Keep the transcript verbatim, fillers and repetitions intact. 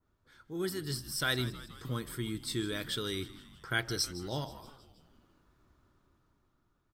What was the deciding point for you to actually practice law?